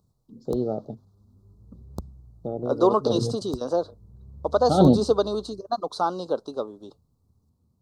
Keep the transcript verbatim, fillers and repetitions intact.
सही बात है। चलो दोनों बहुत बढ़िया। टेस्टी चीज है सर। और पता है हाँ सूजी नहीं से बनी हुई चीज है ना, नुकसान नहीं करती कभी भी।